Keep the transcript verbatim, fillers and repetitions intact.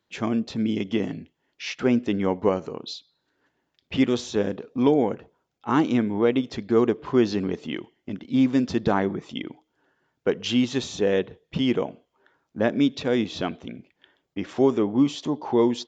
turn to me again. Strengthen your brothers." Peter said, "Lord, I am ready to go to prison with you, and even to die with you." But Jesus said, "Peter, let me tell you something. Before the rooster crows